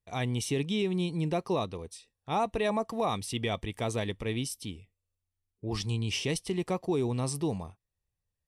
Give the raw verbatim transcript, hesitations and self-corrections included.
Анне Сергеевне не докладывать, а прямо к вам себя приказали провести. Уж не несчастье ли какое у нас дома?